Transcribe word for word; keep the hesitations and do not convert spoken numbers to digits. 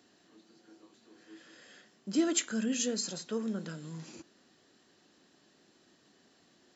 девочка рыжая с ростова на дону